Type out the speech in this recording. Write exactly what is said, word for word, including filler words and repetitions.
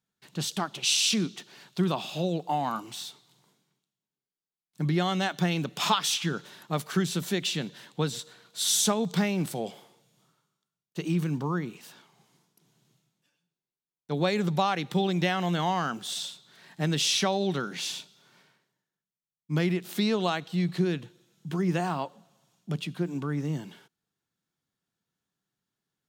to start to shoot through the whole arms. And beyond that pain, the posture of crucifixion was so painful to even breathe. The weight of the body pulling down on the arms and the shoulders made it feel like you could breathe out, but you couldn't breathe in.